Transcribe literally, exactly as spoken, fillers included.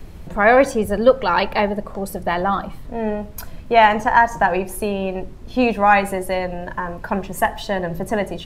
priorities look like over the course of their life. Mm. Yeah, and to add to that, we've seen huge rises in um, contraception and fertility